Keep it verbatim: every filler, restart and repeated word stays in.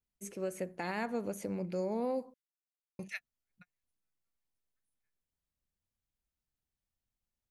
que você estava, você mudou?